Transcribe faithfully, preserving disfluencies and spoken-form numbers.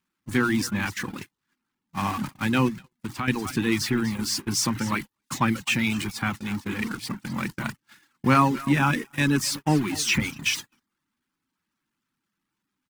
varies naturally. Uh, I know the title of today's hearing is, is something like climate change is happening today or something like that. Well, yeah, and it's always changed.